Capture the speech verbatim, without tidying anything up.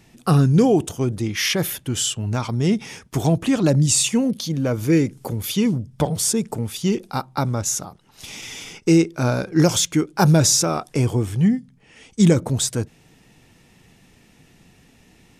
un autre des chefs de son armée pour remplir la mission qu'il avait confiée ou pensait confier à Amasa. Et euh, lorsque Amasa est revenu, il a constaté